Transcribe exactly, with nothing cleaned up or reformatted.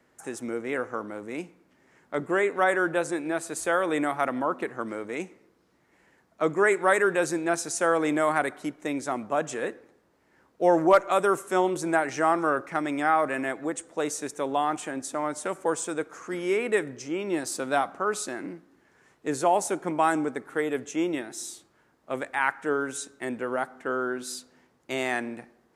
his movie or her movie. A great writer doesn't necessarily know how to market her movie. A great writer doesn't necessarily know how to keep things on budget, or what other films in that genre are coming out and at which places to launch and so on and so forth. So the creative genius of that person is also combined with the creative genius of actors and directors and